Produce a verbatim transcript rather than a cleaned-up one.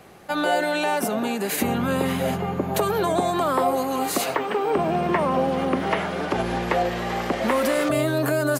Mer un las om mii de filme, tu nu mă auzi. Nu te mint când